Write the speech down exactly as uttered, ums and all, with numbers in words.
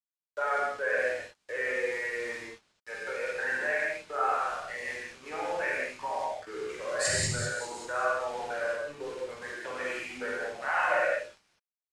tante eh, presenza e unione di coppie, cioè il ricordato relativo al protezione civile comunale,